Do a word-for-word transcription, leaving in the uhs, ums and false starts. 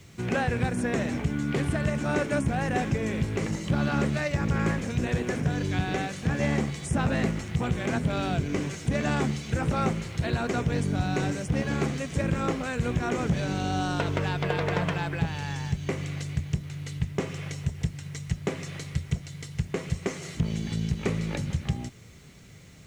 Largarse, irse lejos no será aquí. Todos le llaman, deben de cerca. Nadie sabe por qué razón. Cielo rojo en la autopista. Destino al infierno, él nunca volvió. Bla, bla, bla, bla, bla.